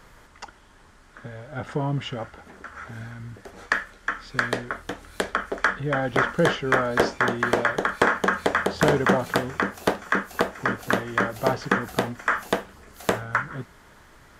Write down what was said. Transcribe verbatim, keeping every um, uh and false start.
uh, a farm shop. Um, so here I just pressurise the uh, soda bottle with a uh, bicycle pump. Um, it